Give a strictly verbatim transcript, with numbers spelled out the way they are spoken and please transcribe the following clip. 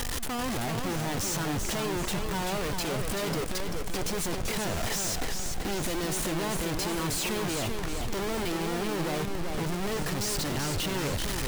Father who has some claim to priority of verdict, it is a curse, even as the rabbit in Australia, belonging in Norway, or the locust in Algeria.